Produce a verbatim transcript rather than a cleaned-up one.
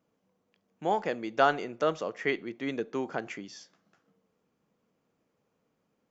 more can be done in terms of trade between the two countries